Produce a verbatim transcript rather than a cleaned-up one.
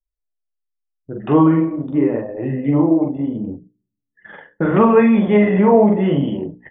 Злые люди, злые люди.